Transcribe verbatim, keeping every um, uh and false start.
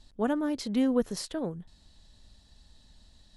What am I to do with the stone?